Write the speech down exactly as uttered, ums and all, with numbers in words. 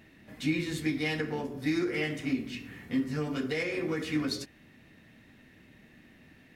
Jesus began to both do and teach until the day in which he was